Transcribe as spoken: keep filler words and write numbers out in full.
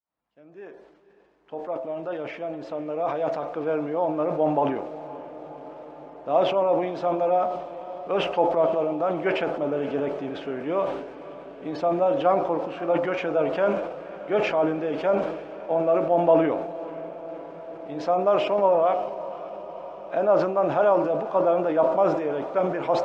Kendi topraklarında yaşayan insanlara hayat hakkı vermiyor, onları bombalıyor. Daha sonra bu insanlara öz topraklarından göç etmeleri gerektiğini söylüyor. İnsanlar can korkusuyla göç ederken, göç halindeyken onları bombalıyor. İnsanlar son olarak en azından herhalde bu kadarını da yapmaz diyerekten bir hasta